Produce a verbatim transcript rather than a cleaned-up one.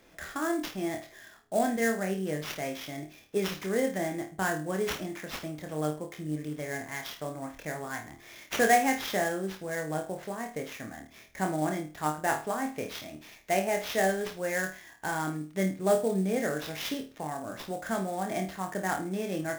content on their radio station is driven by what is interesting to the local community there in Asheville, North Carolina. So they have shows where local fly fishermen come on and talk about fly fishing. They have shows where um, the local knitters or sheep farmers will come on and talk about knitting or